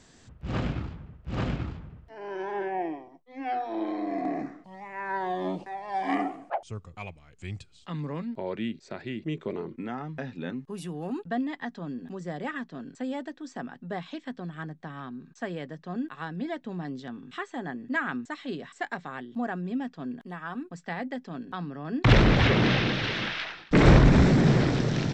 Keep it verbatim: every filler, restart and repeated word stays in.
Circa alibi فينتس أمر آری صحیح می کنم. نعم أهلا. هجوم بناءة مزارعة صيادة سمك باحثة عن الطعام صيادة عاملة منجم. حسنا نعم صحيح سأفعل. مرممة نعم مستعدة. أمر